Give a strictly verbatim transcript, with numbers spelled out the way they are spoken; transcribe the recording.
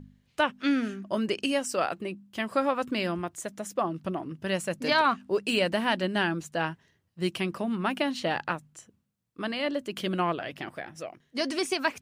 Mm. Om det är så att ni kanske har varit med om att sätta span på någon på det sättet. Ja. Och är det här det närmsta vi kan komma kanske att man är lite kriminalare kanske. Så. Ja, du vill se